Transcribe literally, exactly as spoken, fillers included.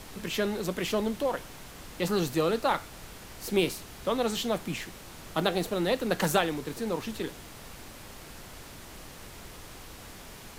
запрещен, запрещенным Торой. Если же сделали так, смесь, то она разрешена в пищу. Однако, несмотря на это, наказали мудрецы нарушителя.